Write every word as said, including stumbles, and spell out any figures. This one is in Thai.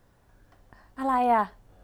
อะไรอ่ะ